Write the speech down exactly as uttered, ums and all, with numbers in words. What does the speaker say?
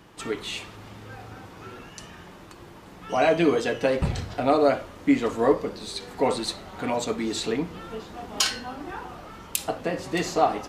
twitch. What I do is I take another piece of rope, but this, of course this can also be a sling. Attach this side